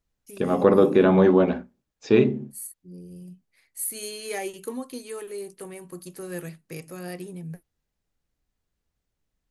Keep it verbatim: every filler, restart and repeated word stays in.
que me acuerdo que era Sí, muy buena. ¿Sí? sí. Sí, ahí como que yo le tomé un poquito de respeto a Darín, en